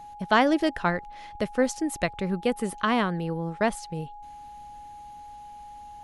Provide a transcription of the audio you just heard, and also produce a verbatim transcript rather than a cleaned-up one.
If I leave the cart, the first inspector who gets his eye on me will arrest me.